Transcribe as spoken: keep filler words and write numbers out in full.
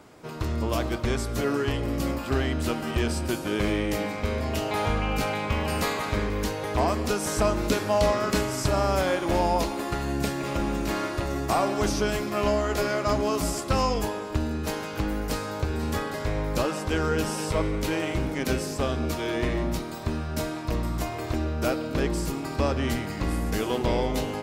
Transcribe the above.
Like the despairing dreams of yesterday. On the Sunday morning sidewalk, I'm wishing, Lord, that I was stoned, 'cause there is something in a Sunday that makes somebody feel alone.